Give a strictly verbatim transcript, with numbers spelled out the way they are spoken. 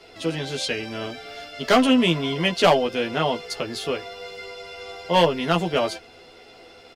究竟是谁呢？你刚就是你里面叫我的那种沉睡，哦，你那副表情，